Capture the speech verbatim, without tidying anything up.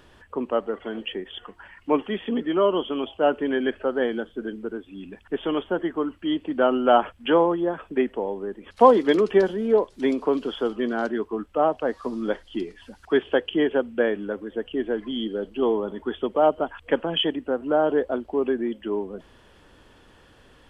con Papa Francesco. Moltissimi di loro sono stati nelle favelas del Brasile e sono stati colpiti dalla gioia dei poveri. Poi, venuti a Rio, l'incontro straordinario col Papa e con la Chiesa. Questa Chiesa bella, questa Chiesa viva, giovane, questo Papa capace di parlare al cuore dei giovani.